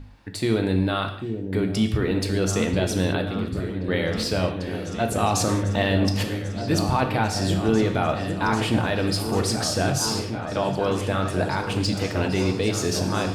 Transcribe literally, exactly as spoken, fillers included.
or two and then not go deeper into real estate investment, I think is pretty rare. So that's awesome. And this podcast is really about action items for success. It all boils down to the actions you take on a daily basis, in my